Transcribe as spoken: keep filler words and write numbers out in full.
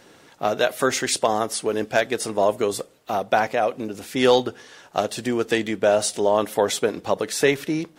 Uh, that first response, when impact gets involved, goes uh, back out into the field uh, to do what they do best, law enforcement and public safety.